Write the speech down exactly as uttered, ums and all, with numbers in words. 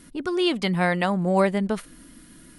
He believed in her no more than before.